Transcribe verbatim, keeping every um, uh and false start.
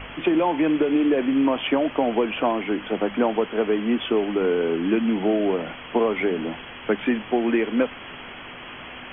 C'est là, on vient de donner l'avis de motion qu'on va le changer. Ça fait que là, on va travailler sur le, le nouveau euh, projet, là. Fait que c'est pour les remettre